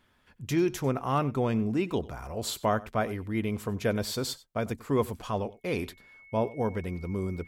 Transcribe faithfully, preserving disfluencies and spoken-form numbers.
due to an ongoing legal battle sparked by a reading from Genesis by the crew of Apollo eight while orbiting the moon the